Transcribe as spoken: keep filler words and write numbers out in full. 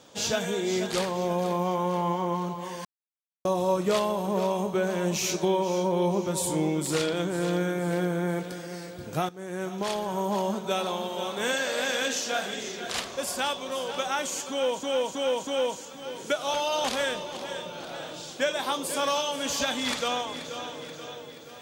شهیدان یا به عشق و به سوزه غم مادران شهید به صبر و به عشق و به آه دل همسران شهیدان